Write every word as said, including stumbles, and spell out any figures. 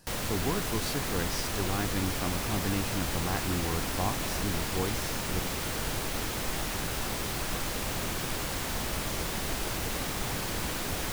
The word vociferous deriving from a combination of the Latin word vox, meaning voice, with